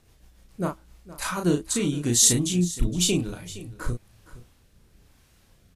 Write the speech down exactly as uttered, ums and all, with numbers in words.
那它的这一个神经毒性的来源可